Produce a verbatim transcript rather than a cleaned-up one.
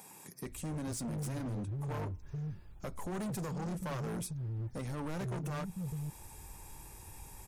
Ecumenism Examined, quote, according to the Holy Fathers, a heretical doctrine